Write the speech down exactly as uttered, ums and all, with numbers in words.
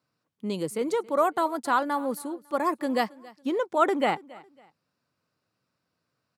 நீங்க செஞ்ச புரோட்டாவும் சால்னாவும் சூப்பரா இருக்குங்க. இன்னும் போடுங்க.